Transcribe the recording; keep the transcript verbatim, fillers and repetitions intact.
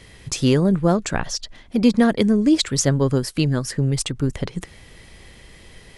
Teal and well-dressed, and did not in the least resemble those females whom Mister Booth had hitherto